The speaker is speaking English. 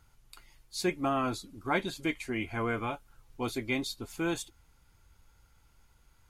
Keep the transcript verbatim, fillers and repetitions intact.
Sigmar's greatest victory, however, was against the first